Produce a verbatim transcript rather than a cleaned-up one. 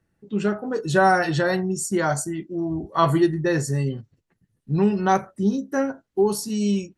tu já, come, já, já iniciasse o, a vida de desenho num- na tinta ou se